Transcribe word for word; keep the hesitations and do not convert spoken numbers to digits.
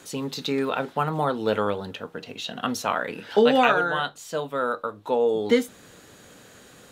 seem to do. I would want a more literal interpretation. I'm sorry. Or like I would want silver or gold. This